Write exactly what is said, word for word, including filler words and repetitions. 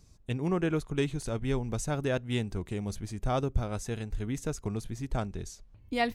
En uno de los colegios había un bazar de Adviento que hemos visitado para hacer entrevistas con los visitantes. Y al